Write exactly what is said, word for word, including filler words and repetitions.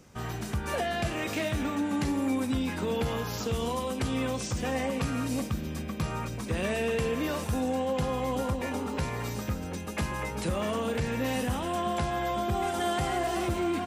Perché l'unico sogno sei del mio cuore, tornerai.